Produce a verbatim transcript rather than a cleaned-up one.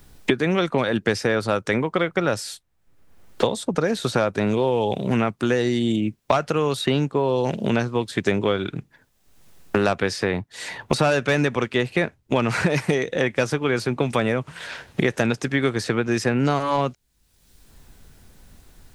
Yo tengo el, co- el P C, o sea, tengo creo que las dos o tres, o sea, tengo una Play cuatro, cinco, una Xbox y tengo el, la P C. O sea, depende, porque es que, bueno, el caso curioso de un compañero, y están los típicos que siempre te dicen, no,